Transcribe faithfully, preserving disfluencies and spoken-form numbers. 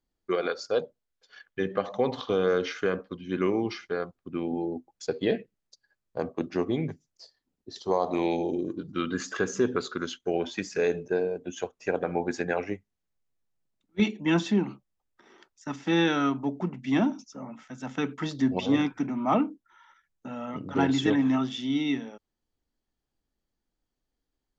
à la salle. Mais par contre, euh, je fais un peu de vélo, je fais un peu de course à pied, un peu de jogging, histoire de, de déstresser, parce que le sport aussi, ça aide euh, de sortir de la mauvaise énergie. Oui, bien sûr. Ça fait euh, beaucoup de bien. Ça, en fait, ça fait plus de Ouais, bien que de mal. Euh, bien Canaliser sûr. l'énergie. euh,